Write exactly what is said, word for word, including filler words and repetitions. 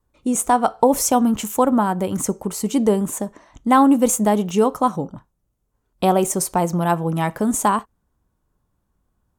e estava oficialmente formada em seu curso de dança na Universidade de Oklahoma. Ela e seus pais moravam em Arkansas.